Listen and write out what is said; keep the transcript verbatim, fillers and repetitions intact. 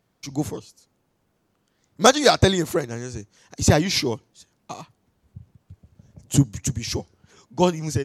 You should go first. Imagine you are telling a friend and you say, you say, are you sure? Say, ah. To, to be sure. God even said,